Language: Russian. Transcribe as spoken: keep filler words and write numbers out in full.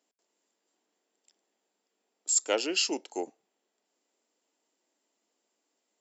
скажи шутку